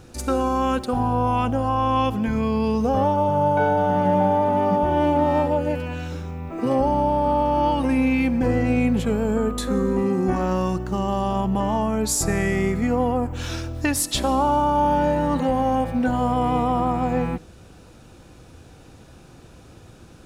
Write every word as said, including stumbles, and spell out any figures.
the dawn of new life. Lowly manger to welcome our Savior, this child of night.